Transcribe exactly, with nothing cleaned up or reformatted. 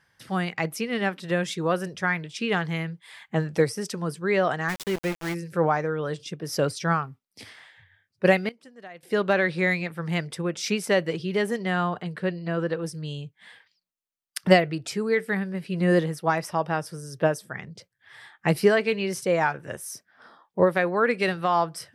this point, I'd seen enough to know she wasn't trying to cheat on him and that their system was real and actually a big reason for why their relationship is so strong. But I mentioned that I'd feel better hearing it from him, to which she said that he doesn't know and couldn't know that it was me. That it'd be too weird for him if he knew that his wife's hall pass was his best friend. I feel like I need to stay out of this. Or if I were to get involved,